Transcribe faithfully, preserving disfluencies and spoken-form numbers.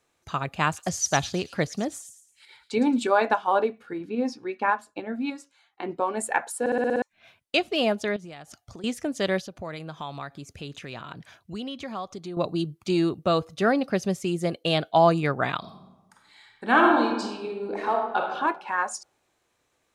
podcasts, especially at Christmas. Do you enjoy the holiday previews, recaps, interviews, and bonus episodes? If the answer is yes, please consider supporting the Hallmarkies Patreon. We need your help to do what we do both during the Christmas season and all year round. But not only do you help a podcast